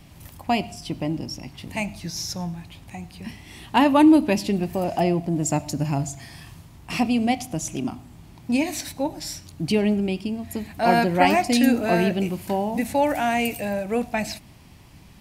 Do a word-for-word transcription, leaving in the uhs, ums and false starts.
Quite stupendous, actually. Thank you so much. Thank you. I have one more question before I open this up to the House. Have you met Taslima? Yes, of course. During the making of the, or uh, the writing, to, uh, or even before? Before I uh, wrote my